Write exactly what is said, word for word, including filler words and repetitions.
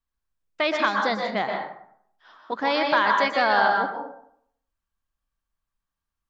非常正确。我可以把这个，